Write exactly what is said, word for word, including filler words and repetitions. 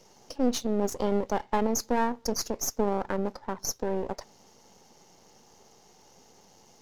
Education was in the Ennisborough District School and the Craftsbury Academy.